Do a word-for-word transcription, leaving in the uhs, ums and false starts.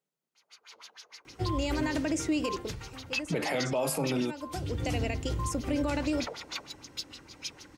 നിയമ നടപടി സ്വീകരിക്കും. ഇത് വകുപ്പ് ഉത്തരവിറക്കി. സുപ്രീം കോടതി